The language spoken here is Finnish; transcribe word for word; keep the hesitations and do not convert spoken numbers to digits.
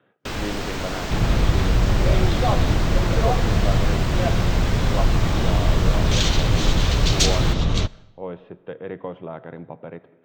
olisi sitten erikoislääkärin paperit